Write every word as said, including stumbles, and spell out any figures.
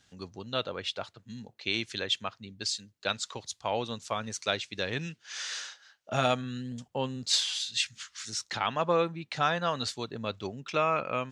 gewundert, aber ich dachte, hm, okay, vielleicht machen die ein bisschen ganz kurz Pause und fahren jetzt gleich wieder hin. Ähm, und ich, es kam aber irgendwie keiner und es wurde immer dunkler. Ähm,